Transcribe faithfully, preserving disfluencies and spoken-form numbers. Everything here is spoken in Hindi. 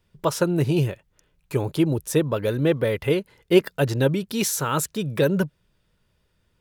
पसंद नहीं है क्योंकि मुझसे बगल में बैठे एक अजनबी की साँस की गंध